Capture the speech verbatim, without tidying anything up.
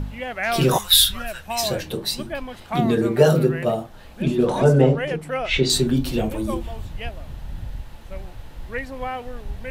qui reçoivent un message toxique. Il ne le garde pas, il le remet chez celui qui l'a envoyé.